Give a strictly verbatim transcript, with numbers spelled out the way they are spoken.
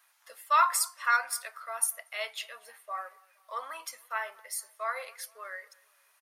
The fox pounced across the edge of the farm, only to find a safari explorer.